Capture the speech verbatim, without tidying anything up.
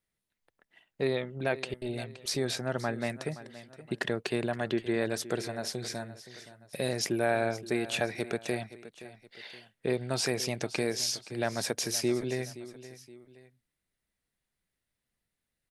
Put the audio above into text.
Eh, la que sí uso normalmente y creo que la mayoría de las personas usan es la de ChatGPT. Eh, no sé, siento que es la más accesible.